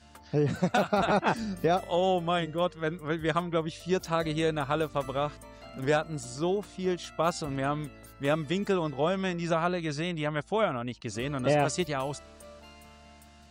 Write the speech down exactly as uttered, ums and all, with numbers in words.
Ja. Oh mein Gott, wenn, wir haben, glaube ich, vier Tage hier in der Halle verbracht und wir hatten so viel Spaß und wir haben, wir haben Winkel und Räume in dieser Halle gesehen, die haben wir vorher noch nicht gesehen und das ja. passiert ja aus